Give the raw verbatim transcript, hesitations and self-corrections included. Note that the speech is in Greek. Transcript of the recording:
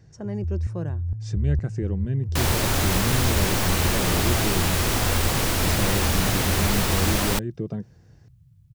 σαν να είναι η πρώτη φορά. Σε μια καθιερωμένη και καθιερωμένη είτε όταν